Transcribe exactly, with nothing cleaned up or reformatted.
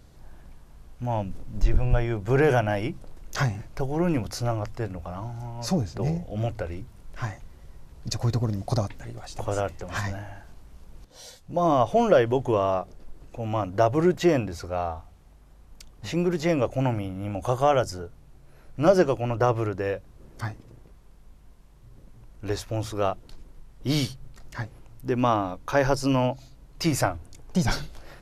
まあ自分が言うブレがない、はい、ところにもつながってるのかな、そうですね、と思ったり、はい、じゃあこういうところにもこだわったりはしてます、ね、こだわってますね、はい、まあ本来僕はこうまあダブルチェーンですが、シングルチェーンが好みにもかかわらず、なぜかこのダブルでレスポンスがいい、はい、でまあ開発の T さん T さん